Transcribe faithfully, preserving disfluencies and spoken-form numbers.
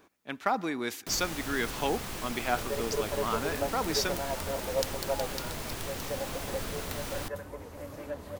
and probably with some degree of hope on behalf of those like Lana, and probably some...